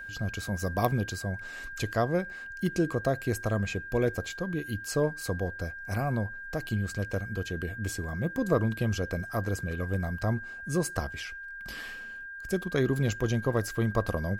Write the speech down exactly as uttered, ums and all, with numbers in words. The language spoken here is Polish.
czy są zabawne, czy są ciekawe i tylko takie staramy się polecać Tobie i co sobotę rano taki newsletter do Ciebie wysyłamy, pod warunkiem, że ten adres mailowy nam tam zostawisz. Chcę tutaj również podziękować swoim patronom,